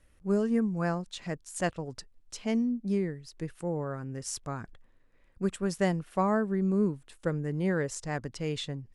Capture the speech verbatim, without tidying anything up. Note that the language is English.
William Welch had settled ten years before on this spot, which was then far removed from the nearest habitation.